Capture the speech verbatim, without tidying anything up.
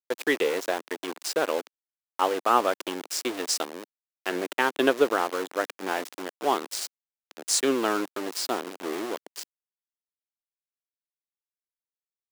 For three days after he was settled, Ali Baba came to see his son, and the captain of the robbers recognized him at once, and soon learned from his son who he was.